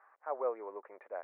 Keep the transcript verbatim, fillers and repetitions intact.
how well you are looking today.